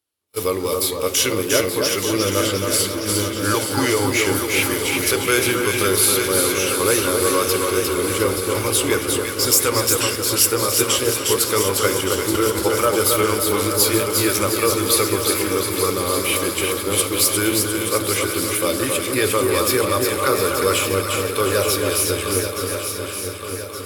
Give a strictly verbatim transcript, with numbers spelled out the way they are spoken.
ewaluacji. Patrzymy, jak poszczególne nasze dyscypliny lokują się w świecie. Chcę powiedzieć, bo to jest moja już kolejna ewaluacja, w której powiedziałem, awansujemy systematycznie. Systematycznie Polska nauka idzie w górę, poprawia swoją pozycję i jest naprawdę wysoko w tej chwili lokowana w świecie. W związku z tym warto się tym chwalić i ewaluacja ma pokazać właśnie to, jacy jesteśmy.